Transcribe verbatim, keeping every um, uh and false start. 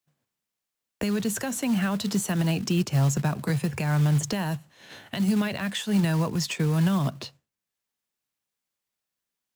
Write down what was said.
They were discussing how to disseminate details about Griffith Garamund's death and who might actually know what was true or not.